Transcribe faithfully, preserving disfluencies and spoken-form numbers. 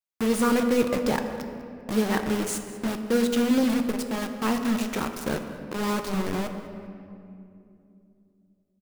He was on a great adept, yet at least, like those gentlemen who could spare five hundred drops of laudanum